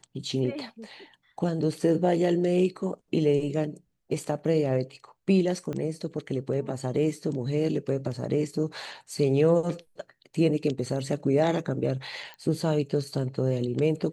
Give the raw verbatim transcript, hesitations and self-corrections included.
Mi chinita, Sí. cuando usted vaya al médico y le digan, está prediabético, pilas con esto porque le puede pasar esto, mujer, le puede pasar esto, señor, tiene que empezarse a cuidar, a cambiar sus hábitos tanto de alimento